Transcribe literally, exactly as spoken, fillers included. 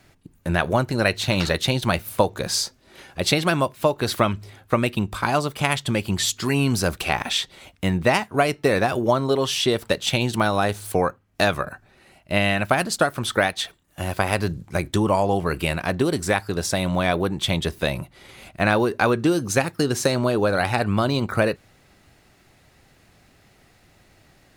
And that one thing that I changed, I changed my focus. I changed my mo- focus from, from making piles of cash to making streams of cash. And that right there, that one little shift that changed my life forever. And if I had to start from scratch, if I had to like do it all over again, I'd do it exactly the same way. I wouldn't change a thing. And I would I would do exactly the same way whether I had money and credit